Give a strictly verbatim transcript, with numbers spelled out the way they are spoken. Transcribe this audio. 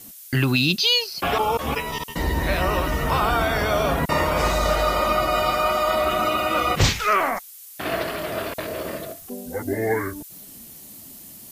Luigi's? Hellfire. My boy.